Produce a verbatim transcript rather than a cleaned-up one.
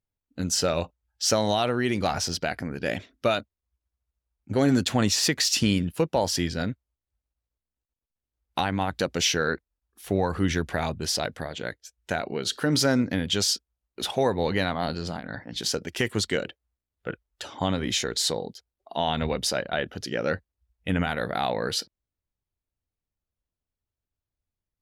And so selling a lot of reading glasses back in the day. But going into the twenty sixteen football season, I mocked up a shirt for Hoosier Proud, this side project that was crimson, and it just it was horrible. Again, I'm not a designer. It just said the kick was good, but a ton of these shirts sold on a website I had put together in a matter of hours.